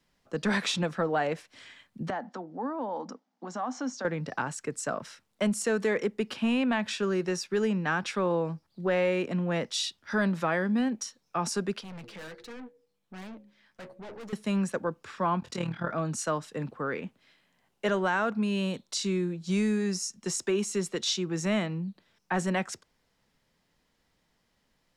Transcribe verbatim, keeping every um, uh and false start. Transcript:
the direction of her life, that the world was also starting to ask itself. And so there, it became actually this really natural way in which her environment also became a character, right? Like, what were the things that were prompting her own self-inquiry? It allowed me to use the spaces that she was in as an exploration